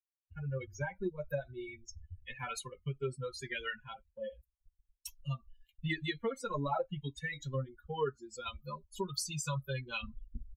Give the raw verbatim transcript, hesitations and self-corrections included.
kind of know exactly what that means and how to sort of put those notes together and how to play it. Um, the, the approach that a lot of people take to learning chords is um, they'll sort of see something um,